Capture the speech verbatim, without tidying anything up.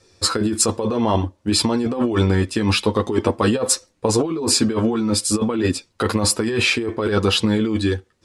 расходиться по домам, весьма недовольные тем, что какой-то паяц позволил себе вольность заболеть, как настоящие порядочные люди.